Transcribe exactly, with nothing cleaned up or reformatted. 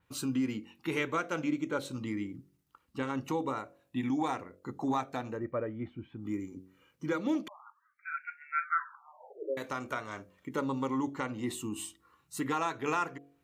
sendiri, kehebatan diri kita sendiri. Jangan coba di luar kekuatan daripada Yesus sendiri. Tidak mungkin tantangan. Kita memerlukan Yesus. Segala gelar